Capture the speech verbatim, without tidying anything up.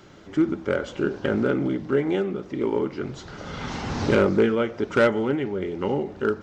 to the pastor, and then we bring in the theologians. Uh, they like to travel anyway, you know. They're